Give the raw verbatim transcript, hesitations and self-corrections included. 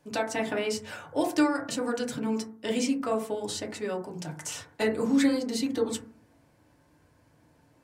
contact zijn geweest. Of door, zo wordt het genoemd, risicovol seksueel contact. En hoe zijn de ziekte op het